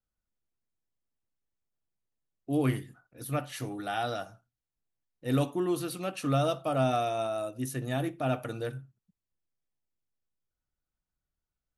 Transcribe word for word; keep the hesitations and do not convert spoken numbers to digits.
Uy, es una chulada. El Oculus es una chulada para diseñar y para aprender.